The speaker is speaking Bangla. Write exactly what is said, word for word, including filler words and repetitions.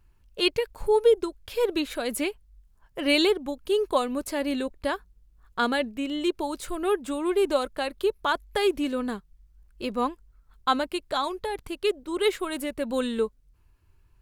এটা খুবই দুঃখের বিষয় যে রেলের বুকিং কর্মচারী লোকটা আমার দিল্লি পৌঁছনোর জরুরি দরকারকে পাত্তাই দিল না এবং আমাকে কাউন্টার থেকে দূরে সরে যেতে বলল।